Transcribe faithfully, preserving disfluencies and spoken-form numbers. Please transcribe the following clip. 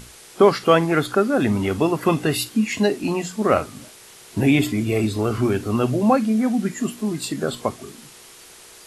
То, что они рассказали мне, было фантастично и несуразно. Но если я изложу это на бумаге, я буду чувствовать себя спокойно.